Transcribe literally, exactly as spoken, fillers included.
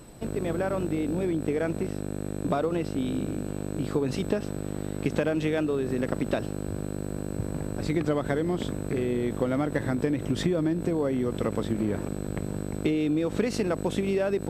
Me hablaron de nueve integrantes, varones y, y jovencitas, que estarán llegando desde la capital. Así que trabajaremos eh, con la marca Jantén exclusivamente, ¿o hay otra posibilidad? Eh, me ofrecen la posibilidad de poder